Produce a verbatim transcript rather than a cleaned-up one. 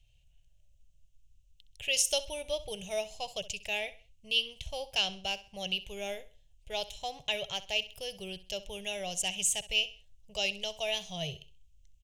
খ্ৰীষ্টপূৰ্ব পোন্ধৰশ শতিকাৰ নিংথৌ কাংবাক মণিপুৰৰ প্ৰথম আৰু আটাইতকৈ গুৰুত্বপূৰ্ণ ৰজা হিচাপে গণ্য কৰা হয়।